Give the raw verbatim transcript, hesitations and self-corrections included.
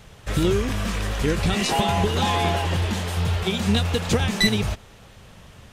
Blue, here comes Fahnbulleh, eating up the track, and he